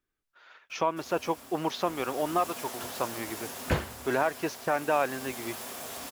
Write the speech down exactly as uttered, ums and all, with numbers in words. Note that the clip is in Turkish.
Şu an mesela çok umursamıyorum. Onlar da çok umursamıyor gibi. Böyle herkes kendi halinde gibi.